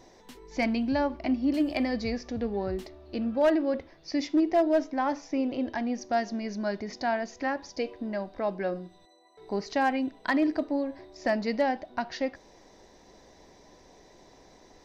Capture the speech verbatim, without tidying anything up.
sending love and healing energies to the world. In Bollywood, Sushmita was last seen in Anis Bazmi's multi-star slapstick No Problem, co-starring Anil Kapoor, Sanjay Dutt, Akshay